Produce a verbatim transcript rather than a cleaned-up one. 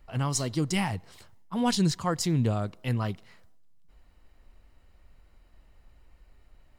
And I was like, yo, Dad, I'm watching this cartoon, dog. And like,